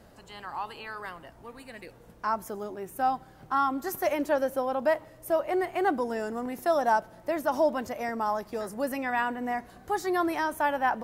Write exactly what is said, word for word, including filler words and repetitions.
oxygen or all the air around it. What are we going to do? Absolutely. So um, just to intro this a little bit, so in, in a balloon, when we fill it up, there's a whole bunch of air molecules whizzing around in there, pushing on the outside of that